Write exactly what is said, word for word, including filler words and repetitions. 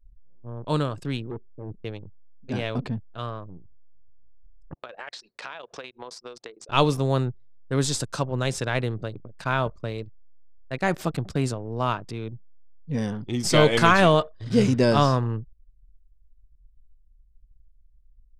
Um, oh no, three with Thanksgiving. But yeah, yeah okay. Um, but actually, Kyle played most of those days. I was the one. There was just a couple nights that I didn't play, but Kyle played. That guy fucking plays a lot, dude. Yeah. He's so Kyle, yeah, he does. Um,